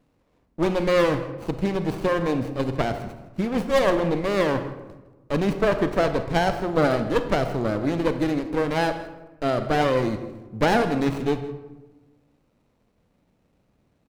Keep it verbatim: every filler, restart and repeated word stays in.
when the mayor subpoenaed the sermons of the pastors. He was there when the mayor, Annise Parker, tried to pass a law, and did pass a law. We ended up getting it thrown out uh, by a ballot initiative